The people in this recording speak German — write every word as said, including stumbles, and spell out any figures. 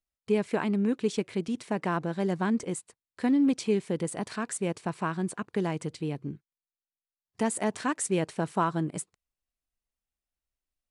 der für eine mögliche Kreditvergabe relevant ist, können mithilfe des Ertragswertverfahrens abgeleitet werden. Das Ertragswertverfahren ist